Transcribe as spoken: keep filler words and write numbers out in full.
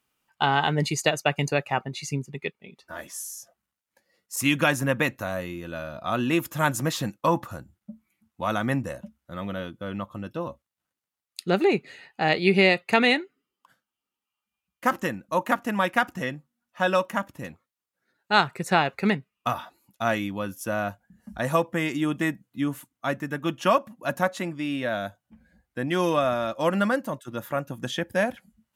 Uh, and then she steps back into her cab and she seems in a good mood. Nice. See you guys in a bit. I'll, uh, I'll leave transmission open while I'm in there. And I'm going to go knock on the door. Lovely. Uh, you hear, come in. Captain. Oh, Captain, my Captain. Hello, Captain. Ah, Kataib, come in. Ah, I was, uh, I hope you did, you, I did a good job attaching the, uh, the new uh, ornament onto the front of the ship there.